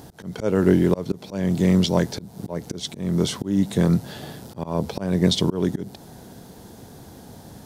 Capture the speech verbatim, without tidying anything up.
competitor. You love to play in games like to, like this game this week and uh, playing against a really good team.